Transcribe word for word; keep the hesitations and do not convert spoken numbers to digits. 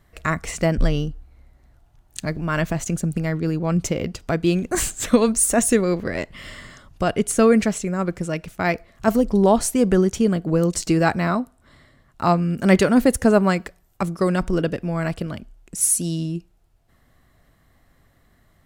accidentally like manifesting something I really wanted by being so obsessive over it. But it's so interesting now because like if I I've like lost the ability and like will to do that now, um and I don't know if it's because I'm like I've grown up a little bit more and I can like see